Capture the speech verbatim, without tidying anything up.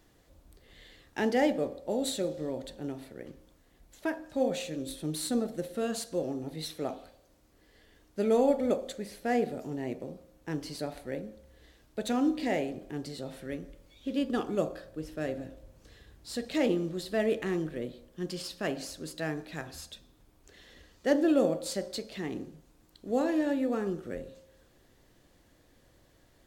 And Abel also brought an offering, fat portions from some of the firstborn of his flock. The Lord looked with favour on Abel and his offering, but on Cain and his offering he did not look with favour. So Cain was very angry, and his face was downcast. Then the Lord said to Cain, "Why are you angry?